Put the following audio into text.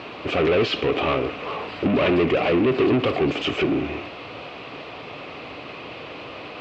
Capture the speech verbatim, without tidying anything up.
Vergleichsportal, um eine geeignete Unterkunft zu finden.